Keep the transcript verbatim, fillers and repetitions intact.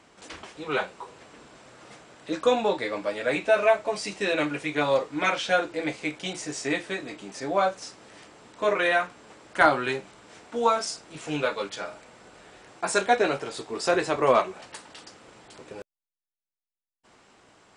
y blanco. El combo que acompaña la guitarra consiste de un amplificador Marshall M G quince C F de quince watts, correa, cable, púas y funda acolchada. Acércate a nuestras sucursales a probarla.